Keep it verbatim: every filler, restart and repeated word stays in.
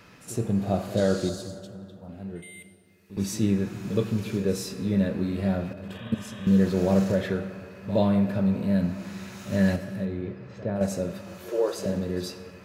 Sip and Puff Therapies one hundred. We see that looking through this unit, we have twenty centimeters of water pressure volume coming in and a status of four centimeters